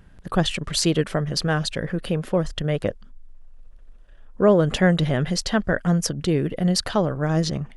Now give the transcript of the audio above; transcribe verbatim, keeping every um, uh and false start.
The question proceeded from his master, who came forth to make it. Roland turned to him, his temper unsubdued and his colour rising.